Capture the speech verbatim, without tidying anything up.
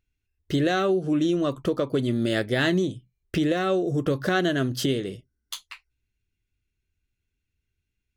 Pilau hulimwa kutoka kwenye mmea gani? Pilau hutokana na mchele.